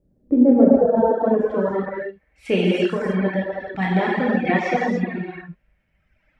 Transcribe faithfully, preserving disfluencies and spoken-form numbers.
ഇതിൻ്റെ മധ്യഭാഗത്തുള്ള സ്റ്റോറുകൾ സെയിൽസ് കുറയുന്നത് വല്ലാത്ത നിരാശ തന്നെയാണ്.